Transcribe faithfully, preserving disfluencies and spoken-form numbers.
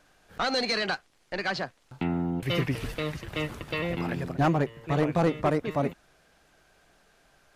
അതൊന്നും എനിക്കറിയണ്ട. എന്റെ കാശ ഞാൻ പറയും പറയും പറയും പറയും